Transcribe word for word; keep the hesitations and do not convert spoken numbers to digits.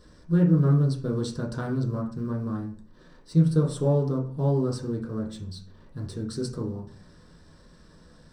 Weird remembrance by which that time is marked in my mind seems to have swallowed up all lesser recollections, and to exist alone.